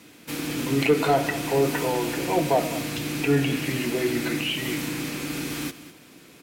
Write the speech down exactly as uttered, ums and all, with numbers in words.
We look out the porthole, oh, about thirty feet away you could see